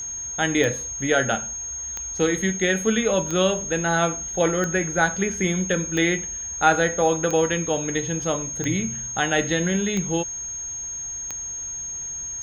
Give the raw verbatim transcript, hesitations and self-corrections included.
and yes, we are done. So if you carefully observe, then I have followed the exactly same template as I talked about in combination sum three, and I genuinely hope